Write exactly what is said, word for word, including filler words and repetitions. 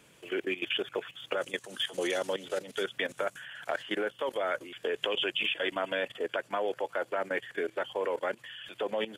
i wszystko sprawnie funkcjonuje, a moim zdaniem to jest pięta achillesowa i to, że dzisiaj mamy tak mało pokazanych zachorowań, to moim